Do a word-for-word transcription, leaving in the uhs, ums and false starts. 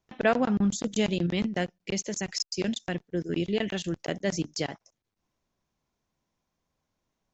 prou amb un suggeriment d'aquestes accions per produir-li el resultat desitjat.